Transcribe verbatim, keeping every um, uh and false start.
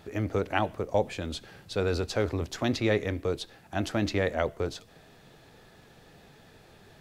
input-output options. So there's a total of twenty-eight inputs and twenty-eight outputs.